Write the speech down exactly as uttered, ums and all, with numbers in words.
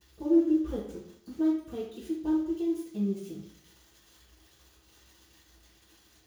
Probably brittle and might break if you bump against anything.